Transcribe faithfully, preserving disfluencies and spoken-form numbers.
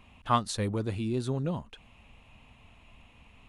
Can't say whether he is or not.